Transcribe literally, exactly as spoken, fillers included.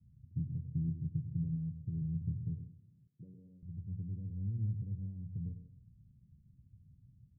Dobra, żebyśmy sobie zadzwonili, a porozmawiamy sobie